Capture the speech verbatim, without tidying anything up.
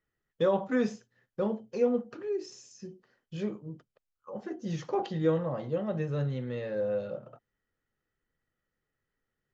Et en plus, et en, et en plus, je, en fait, je crois qu'il y en a, il y en a des animés. euh,